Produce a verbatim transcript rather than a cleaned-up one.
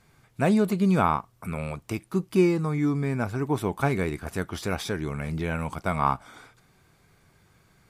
内容的にはあのテック系の有名な、それこそ海外で活躍してらっしゃるようなエンジニアの方が